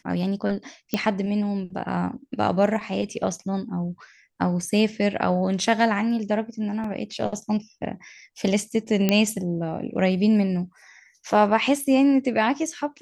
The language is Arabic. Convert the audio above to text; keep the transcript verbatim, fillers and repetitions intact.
او يعني كل في حد منهم بقى بقى بره حياتي اصلا، او او سافر او انشغل عني لدرجة ان انا ما بقتش اصلا في في لستة الناس ال- القريبين منه. فبحس يعني ان تبقى معاكي صحاب